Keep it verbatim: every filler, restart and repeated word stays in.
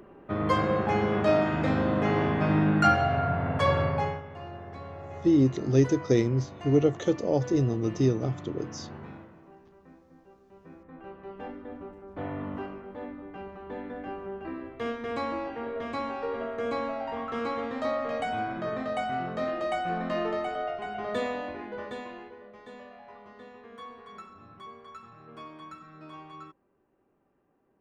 Bede later claims he would have cut Ott in on the deal afterwards.